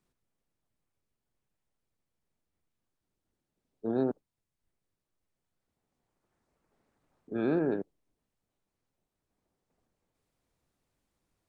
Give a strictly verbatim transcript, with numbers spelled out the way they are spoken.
Hum, hum.